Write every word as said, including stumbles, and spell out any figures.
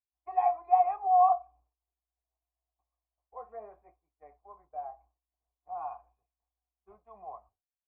Can I forget him more? Sports Radio sixty-six. We'll be back. Ah, do two more.